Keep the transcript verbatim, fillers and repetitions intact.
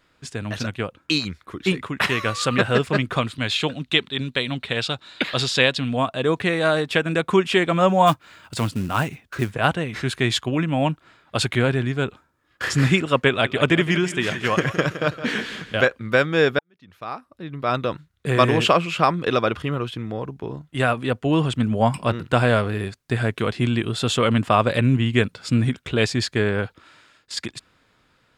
Det jeg nogensinde altså, har gjort. En kuldtjekker. En kuldtjekker, som jeg havde fra min konfirmation, gemt inde bag nogle kasser. Og så sagde jeg til min mor, er det okay, jeg tager den der kuldtjekker med, mor? Og så var hun sådan, nej, det er hverdag, du skal i skole i morgen. Og så gør jeg det alligevel. Sådan helt rebelagtigt. Og det er det vildeste, jeg har gjort. Ja. Hvad, hvad, med, hvad med din far i din barndom? Var du også hos ham, eller var det primært hos din mor, du boede? Jeg, jeg boede hos min mor, og mm. der har jeg, det har jeg gjort hele livet. Så så jeg min far hver anden weekend. Sådan en helt klassisk... Øh, skil-